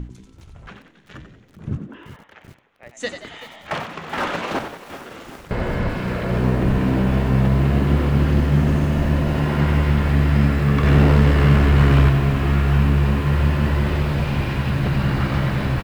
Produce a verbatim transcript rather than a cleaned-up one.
Sit.